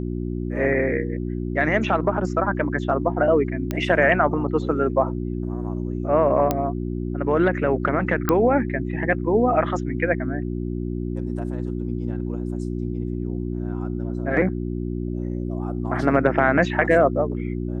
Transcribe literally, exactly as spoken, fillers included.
آه يعني هي مش على البحر الصراحه، كان ما كانتش على البحر قوي، كان في شارعين عقبال ما توصل للبحر. كمان العربيه. اه اه اه انا بقول لك لو كمان كانت جوه، كان في حاجات جوه ارخص من كده كمان. يا ابني انت عارف يعني تلتمية جنيه، يعني كل واحد يدفع ستين جنيه في اليوم، يعني قعدنا مثلا ايوه، آه، لو قعدنا احنا عشر ما ايام دفعناش حاجه احسن. يعتبر.